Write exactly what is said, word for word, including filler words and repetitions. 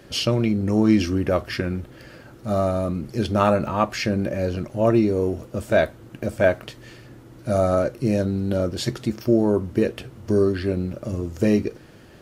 Sony noise reduction um, is not an option as an audio effect, effect uh, in uh, the sixty-four bit version of Vega.